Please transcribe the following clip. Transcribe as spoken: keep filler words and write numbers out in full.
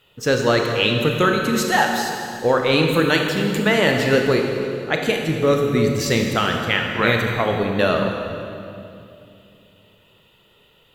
It says like aim for thirty-two steps or aim for nineteen commands. You're like, wait, I can't do both of these at the same time, can I? Right. The answer is probably no.